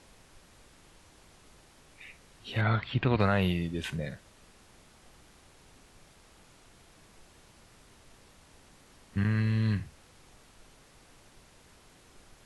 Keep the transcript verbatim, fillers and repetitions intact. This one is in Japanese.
いやー、聞いたことないですね。うーん。